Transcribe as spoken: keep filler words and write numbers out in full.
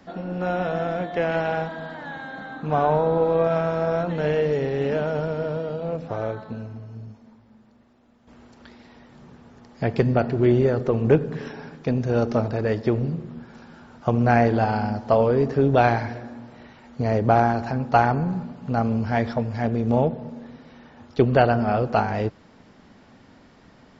Ca Mâu Ni Phật. Kính bạch quý tôn đức, kính thưa toàn thể đại chúng. Hôm nay là tối thứ ba, ngày ba tháng tám năm hai không hai mốt. Chúng ta đang ở tại